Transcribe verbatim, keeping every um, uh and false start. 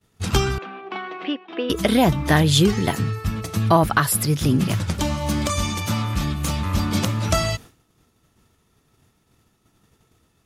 Pippi räddar julen av Astrid Lindgren.